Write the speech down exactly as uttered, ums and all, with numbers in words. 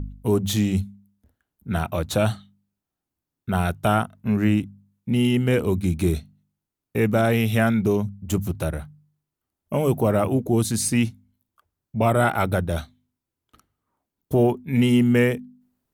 ojii na ọcha na-ata nri n'ime ogige ebe ahịhịa ndụ jupụtara. O nwekwara ukwu osisi gbara agada kwụ n'ime